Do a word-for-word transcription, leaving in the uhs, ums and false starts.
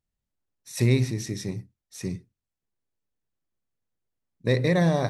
Sí, sí, sí, sí, sí. Eh, Era,